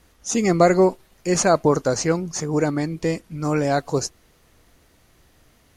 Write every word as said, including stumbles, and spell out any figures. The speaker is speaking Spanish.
Sin embargo, esa aportación seguramente no le ha costado